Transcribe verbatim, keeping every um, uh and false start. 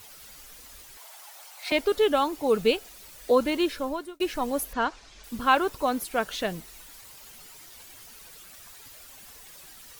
সেতুটি রং করবে ওদেরই সহযোগী সংস্থা ভারত কনস্ট্রাকশন।